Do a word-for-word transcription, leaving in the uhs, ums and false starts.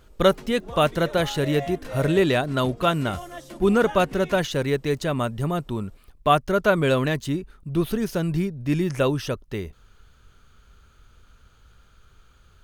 प्रत्येक पात्रता शर्यतीत हरलेल्या नौकांना पुनर्पात्रता शर्यतेच्या माध्यमातून पात्रता मिळवण्याची दुसरी संधी दिली जाऊ शकते.